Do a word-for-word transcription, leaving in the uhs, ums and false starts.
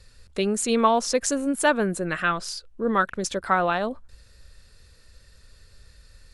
Things seem all sixes and sevens in the house, remarked Mister Carlyle.